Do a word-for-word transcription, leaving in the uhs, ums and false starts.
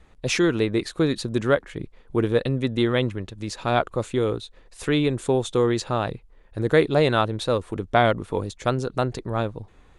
Assuredly, the exquisites of the Directory would have envied the arrangement of these high-art coiffures, three and four stories high, and the great Leonard himself would have bowed before his transatlantic rival.